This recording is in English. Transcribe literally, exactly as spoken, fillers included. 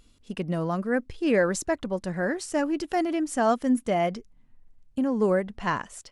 He could no longer appear respectable to her, so he defended himself instead in a lurid past.